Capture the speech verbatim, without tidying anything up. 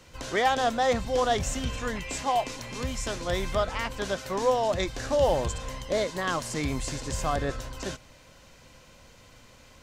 Rihanna may have worn a see-through top recently, but after the furore it caused, it now seems she's decided to